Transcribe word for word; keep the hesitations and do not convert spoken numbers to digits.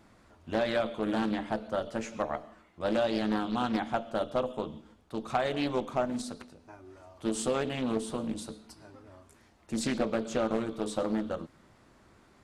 ला याकुलान हत्ता तशबअ वला यनामान हत्ता तरकुद। तू खाए नहीं वो खा नहीं सकता, तू सोए नहीं वो सो नहीं सकता। किसी का बच्चा रोए तो सर में दर्द,